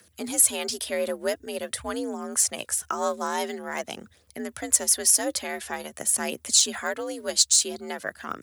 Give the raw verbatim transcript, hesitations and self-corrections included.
In his hand he carried a whip made of twenty long snakes, all alive and writhing, and the princess was so terrified at the sight that she heartily wished she had never come.